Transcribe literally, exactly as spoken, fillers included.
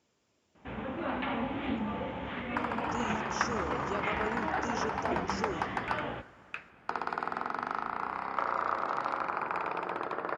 Ты чё? Я говорю, ты же там Джой.